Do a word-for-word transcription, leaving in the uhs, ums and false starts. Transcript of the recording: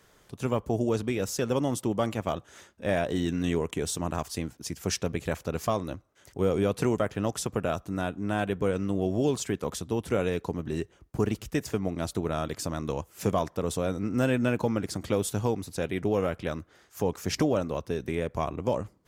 Då tror jag på H S B C, det var någon storbank i alla fall eh, i New York just som hade haft sin, sitt första bekräftade fall nu. Och jag, jag tror verkligen också på det att när, när det börjar nå Wall Street också, då tror jag det kommer bli på riktigt för många stora liksom ändå förvaltare och så. När det, när det kommer liksom close to home så att säga, det är då verkligen folk förstår ändå att det, det är på allvar.